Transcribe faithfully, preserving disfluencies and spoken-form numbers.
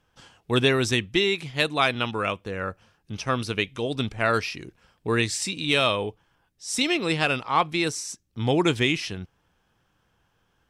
where there is a big headline number out there in terms of a golden parachute, where a C E O seemingly had an obvious motivation